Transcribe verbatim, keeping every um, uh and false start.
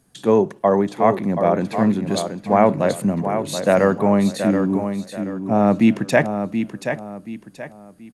scope are we talking about in terms of just wildlife numbers that are going to uh, be protected? Uh, be protect. Uh, be protect.